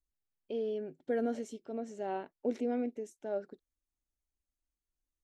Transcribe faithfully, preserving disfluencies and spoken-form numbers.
Em, pero no sé si conoces a, últimamente he estado escuchando